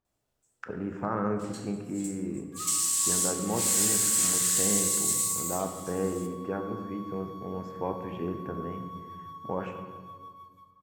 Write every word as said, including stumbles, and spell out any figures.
ali falando que tinha que, que andar de motinha por muito tempo, andar a pé, e tem alguns vídeos, umas, umas fotos dele também. Mostra